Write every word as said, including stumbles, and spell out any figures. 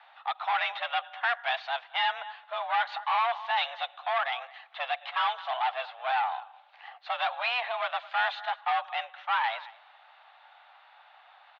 according to the purpose of him who works all things according to the counsel of his will, so that we who were the first to hope in Christ